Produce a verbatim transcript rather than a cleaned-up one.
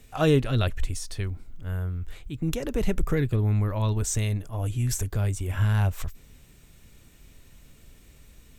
I I like Batista too. Um, you can get a bit hypocritical when we're always saying, "Oh, use the guys you have for